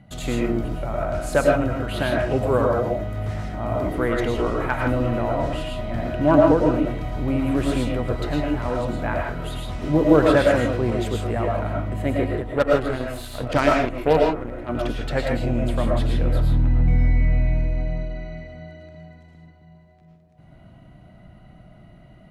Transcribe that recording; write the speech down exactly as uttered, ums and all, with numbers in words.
to uh, seven hundred percent over our goal. Uh, we've raised over half a million dollars, and more importantly, we've received over ten thousand backers. We're exceptionally pleased with the outcome. I think it, it represents a giant leap forward when it comes to protecting humans from mosquitoes.